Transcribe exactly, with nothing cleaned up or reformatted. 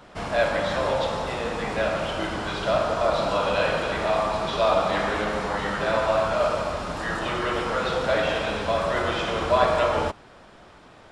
Average results ending down to smooth at this time. Class eleven A to the opposite side of the arena from where you're now lined up. For your blue ribbon presentation, it's my privilege to invite number